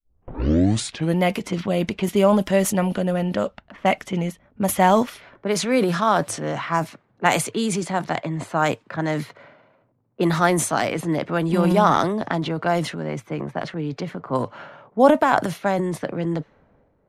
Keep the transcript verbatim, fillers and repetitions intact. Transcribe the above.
through a negative way, because the only person I'm going to end up affecting is myself. But it's really hard to have, like, it's easy to have that insight kind of in hindsight, isn't it? But when you're mm. young and you're going through all those things, that's really difficult. What about the friends that were in the